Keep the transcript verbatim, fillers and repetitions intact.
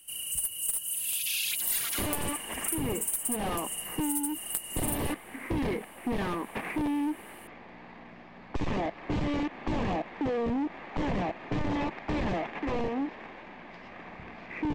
四九七，四九七，二二零二二二零。